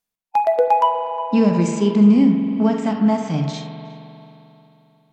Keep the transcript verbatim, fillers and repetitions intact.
You have received a new WhatsApp message.